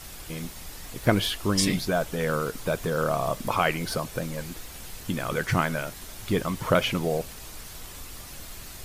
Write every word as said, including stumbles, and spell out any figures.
it kind of screams See. that they're that they're uh, hiding something, and you know they're trying to get impressionable